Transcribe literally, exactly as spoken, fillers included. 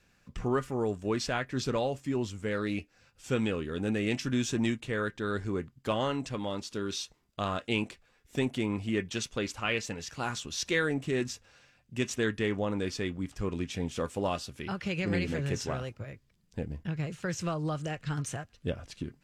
peripheral voice actors. It all feels very familiar. And then they introduce a new character who had gone to Monsters, uh, Incorporated, thinking he had just placed highest in his class, was scaring kids, gets there day one, and they say, we've totally changed our philosophy. Okay, get ready for this really quick. Hit me. Okay, first of all, love that concept. Yeah, it's cute.